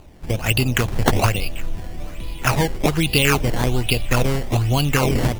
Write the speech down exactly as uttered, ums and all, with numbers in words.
that I didn't go for the heartache. I hope every day that I will get better, and one day that